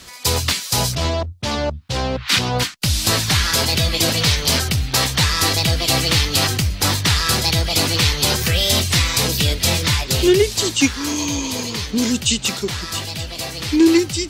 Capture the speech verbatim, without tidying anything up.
Ну летите, ну летите, как хотите, ну летите.